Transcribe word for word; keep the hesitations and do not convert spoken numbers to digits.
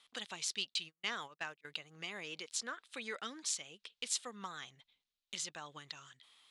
But if I speak to you now about your getting married, it's not for your own sake, it's for mine," Isabel went on.